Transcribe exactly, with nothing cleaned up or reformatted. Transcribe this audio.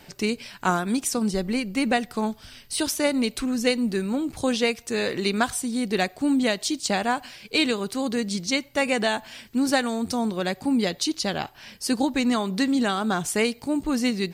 à un mix endiablé des Balkans. Sur scène, les Toulousaines de Monk Project, les Marseillais de la Cumbia Chichara et le retour de D J Tagada. Nous allons entendre la Cumbia Chichara. Ce groupe est né en deux mille un à Marseille, composé de